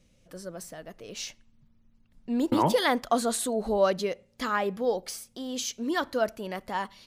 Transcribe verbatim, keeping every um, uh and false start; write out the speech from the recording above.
ez a beszélgetés. Mit, mit jelent az a szó, hogy Thai box, és mi a története?